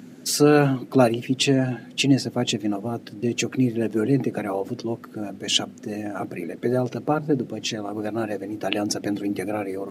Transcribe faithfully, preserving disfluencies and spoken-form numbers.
să clarifice cine se face vinovat de ciocnirile violente care au avut loc pe șapte aprilie. Pe de altă parte, după ce la guvernare a venit Alianța pentru Integrare